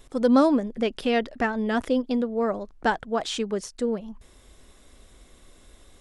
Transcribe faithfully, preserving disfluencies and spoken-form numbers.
For the moment, they cared about nothing in the world but what she was doing.